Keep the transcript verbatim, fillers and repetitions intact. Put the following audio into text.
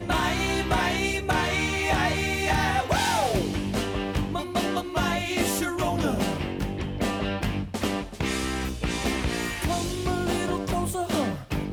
My, my, my, yeah, whoa! My, my, my, my Sharona. Come a little closer, huh?